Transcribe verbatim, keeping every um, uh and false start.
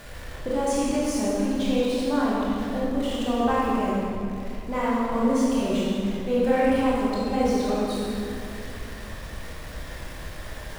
But as he did so, he changed his mind and pushed the troll back again. Now, on this occasion, being very careful to place it on its